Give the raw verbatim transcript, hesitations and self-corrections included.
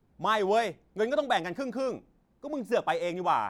ไม่เว้ยเงินก็ต้องแบ่งกันครึ่งๆก็มึงเสือกไปเองนี่หว่า